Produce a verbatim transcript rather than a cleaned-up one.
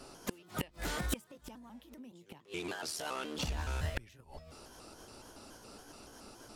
Tweet. Ti aspettiamo anche domenica. In Sunshine.